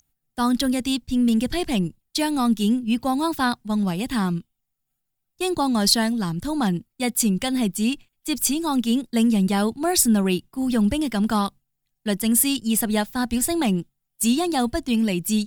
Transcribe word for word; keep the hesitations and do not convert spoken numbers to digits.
當中一啲片面嘅批評，將案件與國安法混為一談。英國外相藍韜文日前更係指，接此案件令人有 mercenary 僱傭兵嘅感覺。律政司二十日發表聲明，指因有不斷嚟自